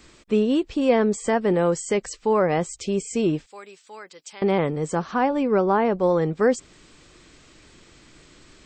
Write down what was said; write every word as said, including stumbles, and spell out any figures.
The E P M seven oh six four S T C forty-four to ten N is a highly reliable and versatile